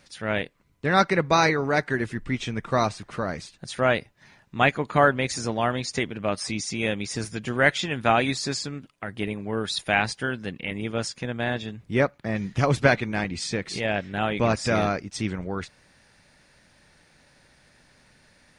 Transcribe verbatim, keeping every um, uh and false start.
That's right. They're not going to buy your record if you're preaching the cross of Christ. That's right. Michael Card makes his alarming statement about C C M. He says, the direction and value system are getting worse faster than any of us can imagine. Yep, and that was back in ninety-six. Yeah, now you but, can see uh, it. But uh, it's even worse.